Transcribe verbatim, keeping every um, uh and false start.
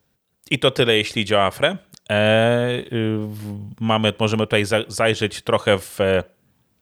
I to tyle, jeśli idzie o Afrę. E, mamy, możemy tutaj zajrzeć trochę w